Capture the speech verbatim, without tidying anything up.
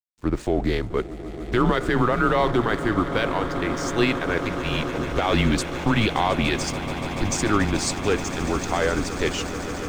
for the full game. But they're my favorite underdog. They're my favorite bet on today's slate, and I think the value is pretty obvious considering the splits and where Taillon is pitched